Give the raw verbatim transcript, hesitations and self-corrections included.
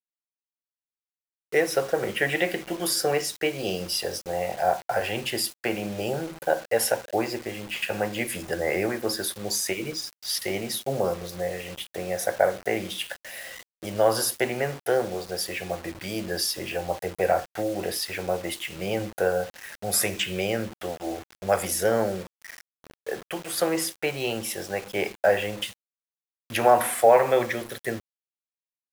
Exatamente. Eu diria que tudo são experiências, né? A, a gente experimenta essa coisa que a gente chama de vida, né? Eu e você somos seres, seres humanos, né? A gente tem essa característica. E nós experimentamos, né? Seja uma bebida, seja uma temperatura, seja uma vestimenta, um sentimento, uma visão. Tudo são experiências, né? Que a gente, de uma forma ou de outra,